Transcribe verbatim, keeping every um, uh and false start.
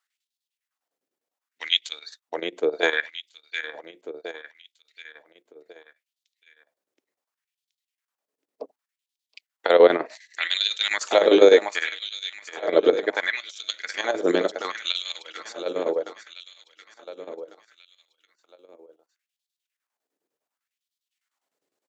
Bonitos, bonitos de bonitos de bonitos de bonitos de bonitos de de Pero bueno, al menos ya tenemos claro lo de que que con la plata que tenemos estas vacaciones, al menos preguntarle a los abuelos, a los abuelos, a los abuelos, a los abuelos.